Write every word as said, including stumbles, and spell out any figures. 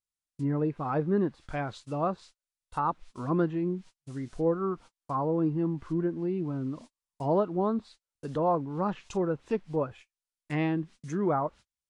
Nearly five minutes passed thus, Top rummaging, the reporter following him prudently, when all at once the dog rushed toward a thick bush and drew out